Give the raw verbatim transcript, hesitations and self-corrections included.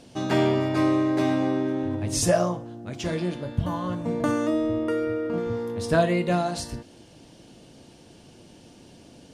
I'd sell my treasures by pawn. I studied us to